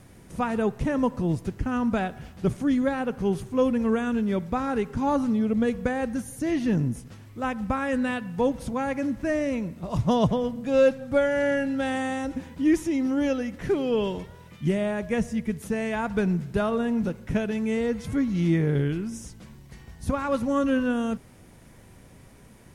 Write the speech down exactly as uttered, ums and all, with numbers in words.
phytochemicals to combat the free radicals floating around in your body, causing you to make bad decisions, like buying that Volkswagen thing. Oh, good burn, man. You seem really cool. Yeah, I guess you could say I've been dulling the cutting edge for years. So I was wondering, uh,